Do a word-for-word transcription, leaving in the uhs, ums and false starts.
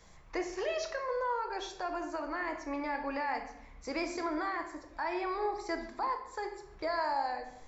Ты слишком много, чтобы знать меня гулять. Тебе семнадцать, а ему все двадцать пять.